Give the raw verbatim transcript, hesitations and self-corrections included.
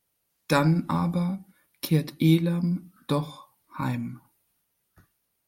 Dann aber kehrt Elam doch heim.